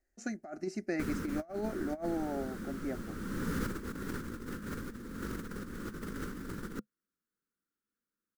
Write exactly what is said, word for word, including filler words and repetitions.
soy partícipe de que si lo hago, lo hago con tiempo.